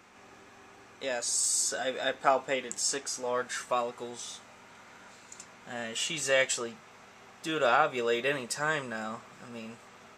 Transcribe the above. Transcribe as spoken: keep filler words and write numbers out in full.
Yes, I, I palpated six large follicles. Uh, she's actually due to ovulate any time now. I mean,